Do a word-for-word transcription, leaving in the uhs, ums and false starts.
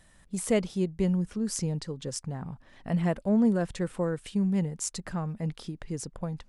He said he had been with Lucy until just now, and had only left her for a few minutes to come and keep his appointment.